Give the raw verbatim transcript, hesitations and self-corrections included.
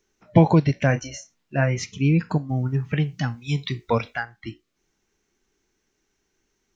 pocos detalles, la describe como un enfrentamiento importante.